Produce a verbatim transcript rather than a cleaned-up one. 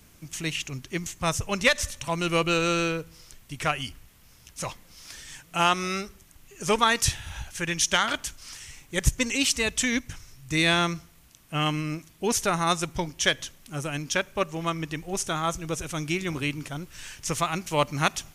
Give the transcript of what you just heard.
Pflicht und Impfpass. Und jetzt, Trommelwirbel, die K I. So, ähm, soweit für den Start. Jetzt bin ich der Typ, der ähm, Osterhase Punkt chat, also einen Chatbot, wo man mit dem Osterhasen über das Evangelium reden kann, zu verantworten hat.